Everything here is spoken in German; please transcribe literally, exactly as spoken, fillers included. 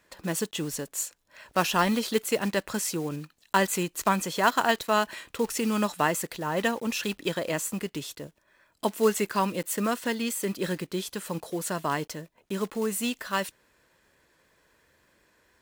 Massachusetts. Wahrscheinlich litt sie an Depressionen. Als sie zwanzig Jahre alt war, trug sie nur noch weiße Kleider und schrieb ihre ersten Gedichte. Obwohl sie kaum ihr Zimmer verließ, sind ihre Gedichte von großer Weite. Ihre Poesie greift